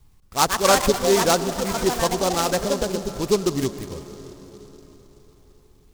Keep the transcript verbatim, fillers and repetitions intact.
কাজ করার ক্ষেত্রে এই রাজনীতিবিদদের সততা না দেখানোটা কিন্তু প্রচন্ড বিরক্তিকর।